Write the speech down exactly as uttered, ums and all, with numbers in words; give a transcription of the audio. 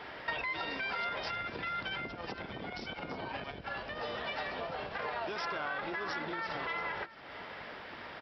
This guy, he lives in Houston.